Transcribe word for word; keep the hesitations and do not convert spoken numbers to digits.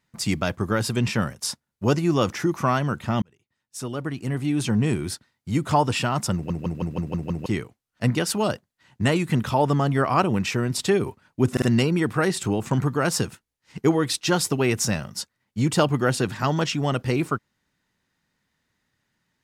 To you by Progressive Insurance. Whether you love true crime or comedy, celebrity interviews or news, you call the shots on one one one one one one Q. And guess what? Now you can call them on your auto insurance too with the Name Your Price tool from Progressive. It works just the way it sounds. You tell Progressive how much you want to pay for